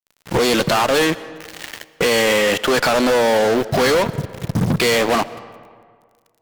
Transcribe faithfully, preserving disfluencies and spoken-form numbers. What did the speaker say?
hoy en la tarde, eh, estuve descargando un juego que, bueno,